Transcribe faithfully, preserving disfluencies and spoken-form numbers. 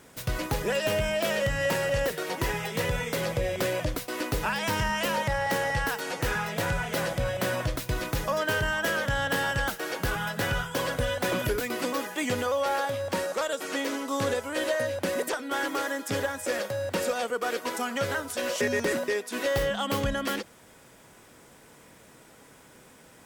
Everybody put on your dancing shoes. Day to day, I'm a winner man.